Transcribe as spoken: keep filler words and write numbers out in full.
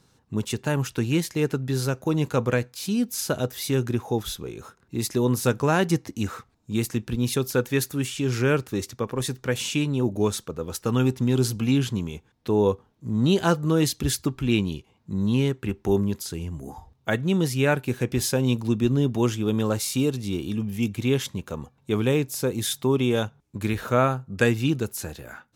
мы читаем, что если этот беззаконник обратится от всех грехов своих, если он загладит их, если принесет соответствующие жертвы, если попросит прощения у Господа, восстановит мир с ближними, то ни одно из преступлений не припомнится ему. Одним из ярких описаний глубины Божьего милосердия и любви к грешникам является история греха Давида царя.